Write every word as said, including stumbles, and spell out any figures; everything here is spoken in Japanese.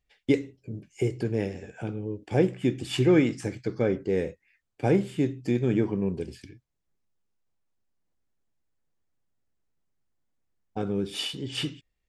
いや、えっとね、あの、パイキューって白い酒と書いて、パイキューっていうのをよく飲んだりする。あの、し、し、